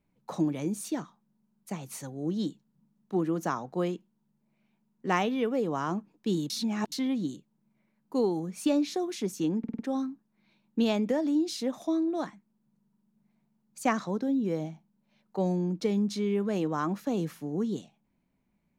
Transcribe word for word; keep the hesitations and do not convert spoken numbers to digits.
恐人笑，在此无益，不如早归。来日魏王必知矣，故先收拾行装，免得临时慌乱。”夏侯惇曰：“公真知魏王肺腑也。”